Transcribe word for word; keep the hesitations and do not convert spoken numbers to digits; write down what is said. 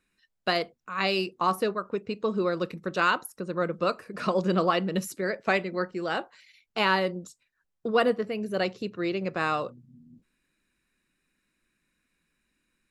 But I also work with people who are looking for jobs because I wrote a book called An Alignment of Spirit, Finding Work You Love. And one of the things that I keep reading about